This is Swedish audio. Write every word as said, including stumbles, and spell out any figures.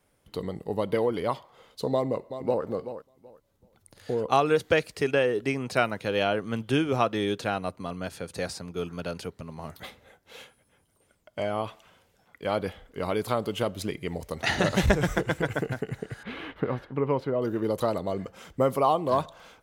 och var dåliga som Malmö varit nu. Och... All respekt till dig, din tränarkarriär, men du hade ju tränat Malmö F F till S M-guld med den truppen de har. Ja, jag hade, jag hade tränat en Champions League i måtten. För det första jag aldrig ville träna Malmö. Men för det andra